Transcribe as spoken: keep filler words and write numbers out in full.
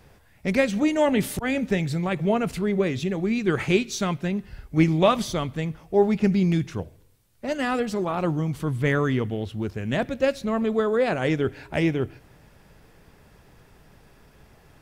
And guys, we normally frame things in like one of three ways. You know, we either hate something, we love something, or we can be neutral. And now there's a lot of room for variables within that, but that's normally where we're at. I either, I either